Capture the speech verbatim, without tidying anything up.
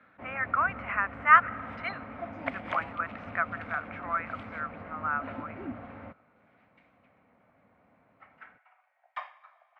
They are going to have Sabbaths, too, said a boy who had discovered about Troy, observed in a loud voice.